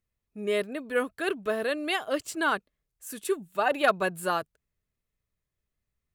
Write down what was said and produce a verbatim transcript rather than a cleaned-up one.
نیرنہٕ برٛونٛہہ کٔر بہرن مےٚ أچھ ناٹ۔ سُہ چھ واریاہ بدذات۔